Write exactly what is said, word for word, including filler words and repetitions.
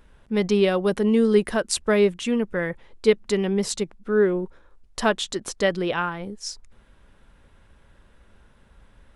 Medea, with a newly cut spray of juniper dipped in a mystic brew, touched its deadly eyes.